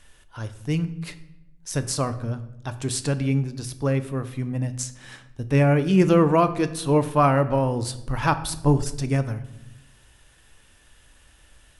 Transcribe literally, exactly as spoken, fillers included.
I think, said Sarka, after studying the display for a few minutes, that they are either rockets or fireballs, perhaps both together.